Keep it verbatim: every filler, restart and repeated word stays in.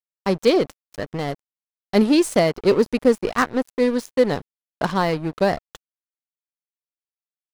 "I did," said Ned, "and he said it was because the atmosphere was thinner the higher you get."